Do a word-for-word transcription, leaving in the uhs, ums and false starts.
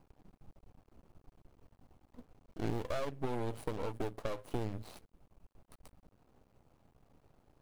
You outborrowed some of your cartoons.